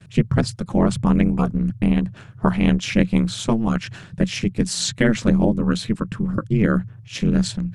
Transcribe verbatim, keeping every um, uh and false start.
She pressed the corresponding button, and, her hand shaking so much that she could scarcely hold the receiver to her ear, she listened.